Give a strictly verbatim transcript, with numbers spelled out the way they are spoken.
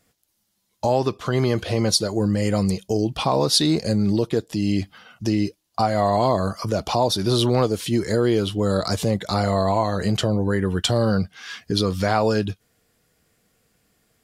all the premium payments that were made on the old policy and look at the the I R R of that policy. This is one of the few areas where I think I R R, internal rate of return, is a valid